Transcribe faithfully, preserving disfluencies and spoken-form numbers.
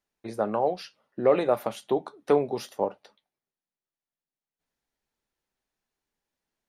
En el país de nous, l'oli de festuc té un gust fort.